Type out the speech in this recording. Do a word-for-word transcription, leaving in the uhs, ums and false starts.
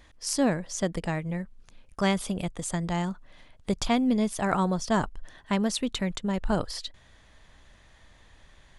"Sir," said the gardener, glancing at the sundial, "the ten minutes are almost up. I must return to my post."